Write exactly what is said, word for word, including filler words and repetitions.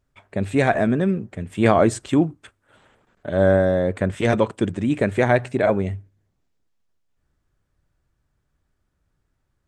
كان فيها امينيم، كان فيها ايس كيوب، آه كان فيها دكتور دري، كان فيها حاجات كتير قوي يعني.